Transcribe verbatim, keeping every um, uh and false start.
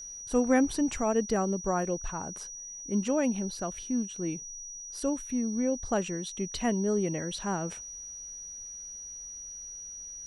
So Remsen trotted down the bridle paths, enjoying himself hugely. So few real pleasures do ten millionaires have.